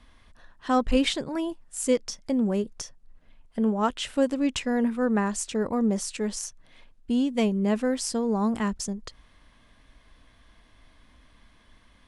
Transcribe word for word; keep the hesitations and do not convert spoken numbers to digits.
How patiently sit and wait, and watch for the return of her master or mistress, be they never so long absent.